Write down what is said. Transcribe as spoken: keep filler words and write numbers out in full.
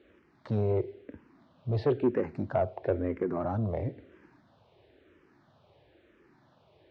कि मिस्र की तहकीकात करने के दौरान में